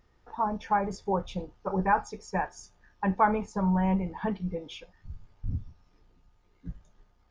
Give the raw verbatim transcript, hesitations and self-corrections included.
Pond tried his fortune, but without success, on farming some land in Huntingdonshire.